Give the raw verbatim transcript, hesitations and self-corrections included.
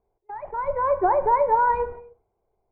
Rồi, rồi, rồi, rồi, rồi, rồi.